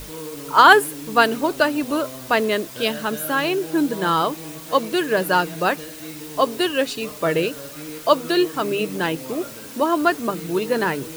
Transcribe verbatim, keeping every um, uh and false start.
آز ونہو تۄہہِ بہٕ پننٮ۪ن کینٛہہ ہمساین ہُنٛد ناو عبدالرزاق بٹ، عبدالرشید پڑے، عبدالحمید نایکوٗ، محمد مقبوٗل گنایی۔